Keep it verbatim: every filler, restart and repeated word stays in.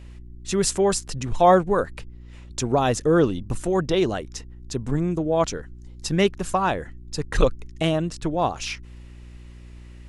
She was forced to do hard work, to rise early before daylight, to bring the water, to make the fire, to cook, and to wash.